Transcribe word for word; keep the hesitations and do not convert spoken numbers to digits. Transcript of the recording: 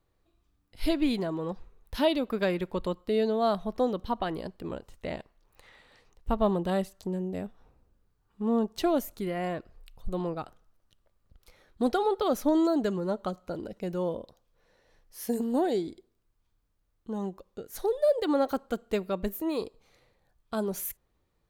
ヘビーなもの、体力がいることっていうのはほとんどパパにやってもらってて、パパも大好きなんだよ。もう超好きで、子供がもともとはそんなんでもなかったんだけど、すごいなんかそんなんでもなかったっていうか、別にあの